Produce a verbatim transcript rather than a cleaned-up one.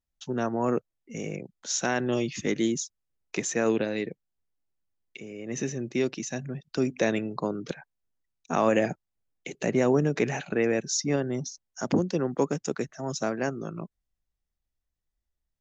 un amor eh, sano y feliz que sea duradero. Eh, en ese sentido quizás no estoy tan en contra. Ahora, estaría bueno que las reversiones apunten un poco a esto que estamos hablando, ¿no?